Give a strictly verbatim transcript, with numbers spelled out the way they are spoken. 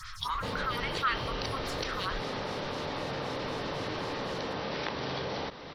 อ๋อลูกค้าได้ทานข้าวโพดใช่ไหมคะ